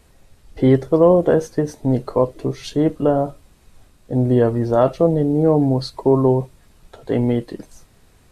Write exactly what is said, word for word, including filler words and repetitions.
Petro restis nekortuŝebla; en lia vizaĝo neniu muskolo tremetis.